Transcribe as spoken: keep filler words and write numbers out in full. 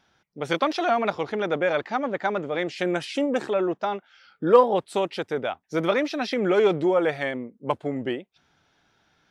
בסרטון של היום אנחנו הולכים לדבר על כמה וכמה דברים שנשים בכללותן לא רוצות שתדע. זה דברים שנשים לא יודו עליהם בפומבי,